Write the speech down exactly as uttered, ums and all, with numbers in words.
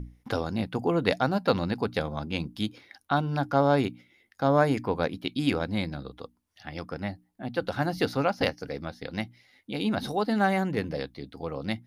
だわね。ところで、あなたの猫ちゃんは元気？あんな可愛い、可愛い子がいていいわね、などと。あ、よくね、あ、ちょっと話をそらすやつがいますよね。いや、今そこで悩んでんだよっていうところをね、